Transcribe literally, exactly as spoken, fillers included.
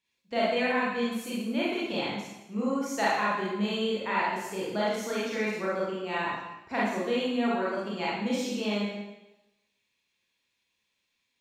that there have been significant moves that have been made at the state legislatures. We're looking at Pennsylvania, we're looking at Michigan,